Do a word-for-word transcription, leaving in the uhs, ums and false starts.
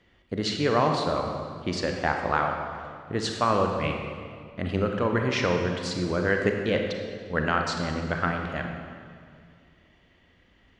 "It is here also," he said half aloud. "It has followed me," and he looked over his shoulder to see whether the it were not standing behind him.